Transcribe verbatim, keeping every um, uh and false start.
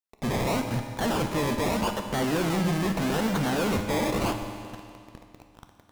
Đó, anh thật sự có, tại lên những dinh lý của anh, mà ở được đó.